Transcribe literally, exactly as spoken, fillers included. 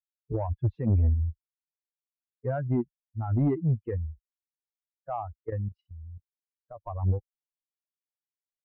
我出献言，今日若你的意见、甲坚持、甲别人无